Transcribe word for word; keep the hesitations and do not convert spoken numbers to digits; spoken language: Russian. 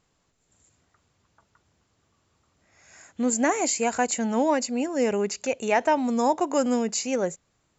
ну знаешь я хочу ночь милые ручки я там многого научилась